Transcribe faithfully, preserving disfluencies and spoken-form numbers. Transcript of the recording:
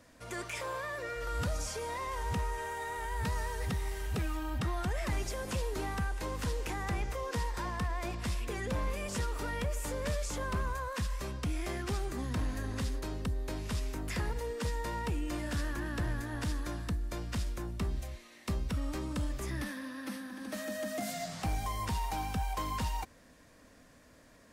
都看不见。如果海角天涯不分开，不的爱，眼泪就会厮守。别忘了他们的爱呀，不的。